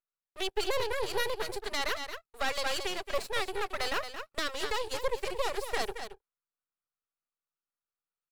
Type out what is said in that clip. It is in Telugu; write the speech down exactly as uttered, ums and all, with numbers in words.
మీ పిల్లలను ఇలానే పెంచుతున్నారా? వాళ్ళ ఏదైనా ప్రశ్న అడిగినప్పుడల్లా నా మీద ఎదురు తిరిగి అరుస్తారు.